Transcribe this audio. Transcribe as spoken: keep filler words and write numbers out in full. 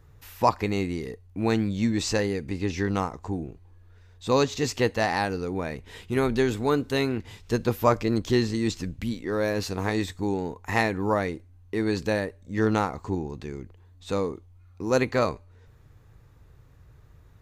fucking idiot when you say it because you're not cool. So let's just get that out of the way. You know, if there's one thing that the fucking kids that used to beat your ass in high school had right, it was that you're not cool, dude. So let it go.